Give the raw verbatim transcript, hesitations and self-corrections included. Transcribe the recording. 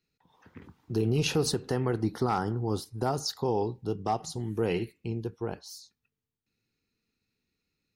The initial September decline was thus called the Babson Break in the press.